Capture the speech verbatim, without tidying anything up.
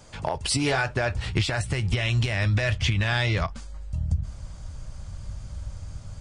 a pszichiátert, és ezt egy gyenge ember csinálja?